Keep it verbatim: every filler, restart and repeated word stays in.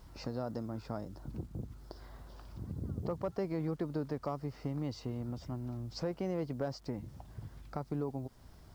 शहजाद अहमद शाहिद तो पता है कि यूट्यूब के उत्ते काफ़ी फेमस है, मसलन सराइकियां दे विच बेस्ट है, काफ़ी लोगों को